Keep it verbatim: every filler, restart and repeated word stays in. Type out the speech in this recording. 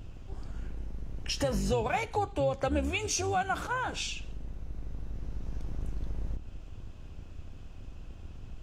כשאתה זורק אותו, אתה מבין שהוא הנחש.